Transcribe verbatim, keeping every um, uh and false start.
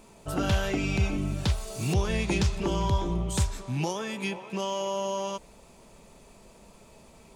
Мой гипноз, мой гипноз.